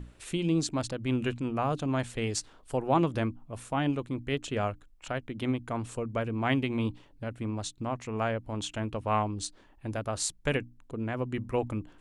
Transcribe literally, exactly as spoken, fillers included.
Feelings must have been written large on my face, for one of them, a fine-looking patriarch, tried to give me comfort by reminding me that we must not rely upon strength of arms, and that our spirit could never be broken